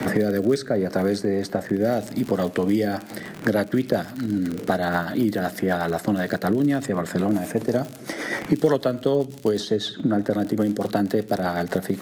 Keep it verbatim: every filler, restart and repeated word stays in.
la ciudad de Huesca y a través de esta ciudad y por autovía gratuita para ir hacia la zona de Cataluña, hacia Barcelona, etcétera. Y por lo tanto, pues es una alternativa importante para el tráfico